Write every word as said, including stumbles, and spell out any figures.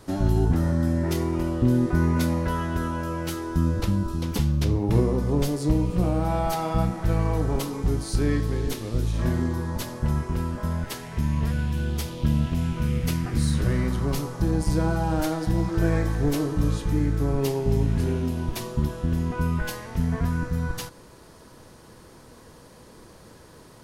The world was on fire, no one could save me but you. Strange what desires will make foolish people do.